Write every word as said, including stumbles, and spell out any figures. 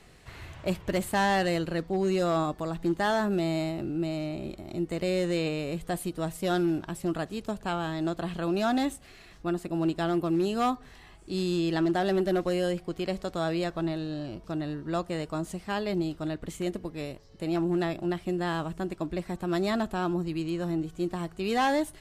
expresar el repudio por las pintadas. Me, me enteré de esta situación hace un ratito, estaba en otras reuniones, bueno, se comunicaron conmigo y lamentablemente no he podido discutir esto todavía con el con el bloque de concejales ni con el presidente porque teníamos una, una agenda bastante compleja esta mañana, estábamos divididos en distintas actividades.